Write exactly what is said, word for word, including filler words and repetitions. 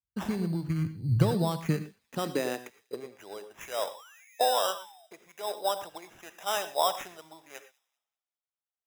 seen the movie, go watch it, come back, and enjoy the show. Or, if you don't want to waste your time watching the movie